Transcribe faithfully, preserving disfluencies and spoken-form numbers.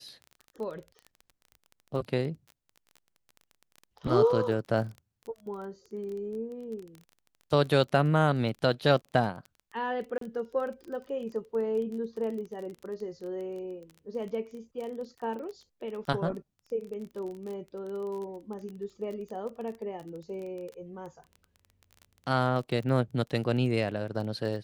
Ford. Ok. No, Toyota. ¿Cómo así? Toyota, mami, Toyota. Ah, de pronto Ford lo que hizo fue industrializar el proceso de... O sea, ya existían los carros, pero Ajá. Ford se inventó un método más industrializado para crearlos eh, en masa. Ah, ok, no, no tengo ni idea, la verdad, no sé de eso.